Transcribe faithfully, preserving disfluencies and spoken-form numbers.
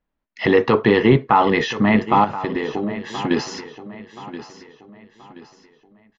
Elle est opérée par les chemins de fer fédéraux suisses.